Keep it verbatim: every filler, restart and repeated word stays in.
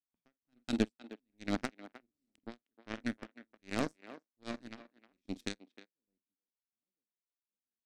understanding, you know, you know, what your partner, everybody else, well, in our relationship,